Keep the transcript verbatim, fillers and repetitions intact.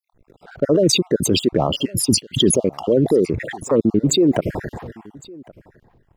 而赖清德则是表示，自己是在台湾队，在民进党。